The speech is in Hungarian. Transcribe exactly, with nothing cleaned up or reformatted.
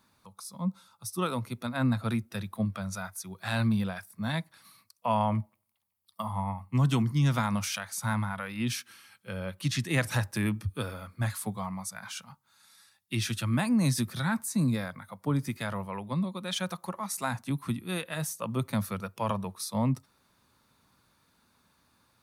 paradoxon, az tulajdonképpen ennek a ritteri kompenzáció elméletnek a, a nagyobb nyilvánosság számára is kicsit érthetőbb megfogalmazása. És hogyha megnézzük Ratzingernek a politikáról való gondolkodását, akkor azt látjuk, hogy ő ezt a Böckenförde paradoxont